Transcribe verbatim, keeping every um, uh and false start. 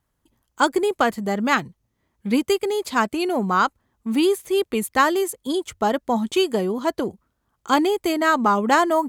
અગ્નિપથ દરમિયાન, હૃતિકની છાતીનું માપ વીસથી પિસ્તાલીસ ઇંચ પર પહોંચી ગયું હતું અને તેના બાવડાનો